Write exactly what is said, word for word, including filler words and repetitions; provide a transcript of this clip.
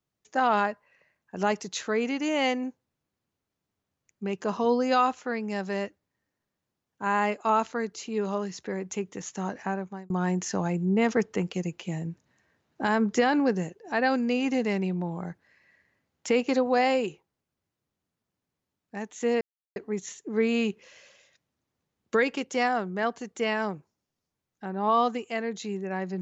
thought, I'd like to trade it in, make a holy offering of it. I offer it to you, Holy Spirit, take this thought out of my mind so I never think it again. I'm done with it. I don't need it anymore. Take it away. That's it. Re, re break it down, melt it down on all the energy that I've